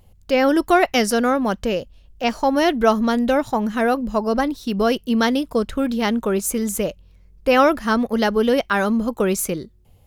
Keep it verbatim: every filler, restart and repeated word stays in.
তেওঁলোকৰ এজনৰ মতে, এসময়ত ব্ৰহ্মাণ্ডৰ সংহাৰক ভগৱান শিৱই ইমানেই কঠোৰ ধ্যান কৰিছিল যে তেওঁৰ ঘাম ওলাবলৈ আৰম্ভ কৰিছিল।